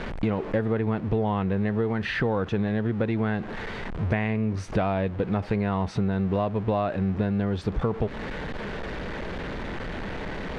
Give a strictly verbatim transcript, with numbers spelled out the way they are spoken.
you know, everybody went blonde, and everybody went short, and then everybody went bangs dyed, but nothing else, and then blah, blah, blah, and then there was the purple.